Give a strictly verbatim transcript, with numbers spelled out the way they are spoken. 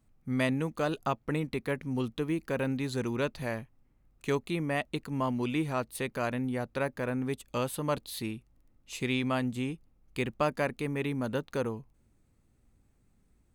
ਮੈਨੂੰ ਕੱਲ੍ਹ ਆਪਣੀ ਟਿਕਟ ਮੁਲਤਵੀ ਕਰਨ ਦੀ ਜ਼ਰੂਰਤ ਹੈ ਕਿਉਂਕਿ ਮੈਂ ਇੱਕ ਮਾਮੂਲੀ ਹਾਦਸੇ ਕਾਰਨ ਯਾਤਰਾ ਕਰਨ ਵਿੱਚ ਅਸਮਰੱਥ ਸੀ। ਸ੍ਰੀਮਾਨ ਜੀ, ਕਿਰਪਾ ਕਰਕੇ ਮੇਰੀ ਮਦਦ ਕਰੋ।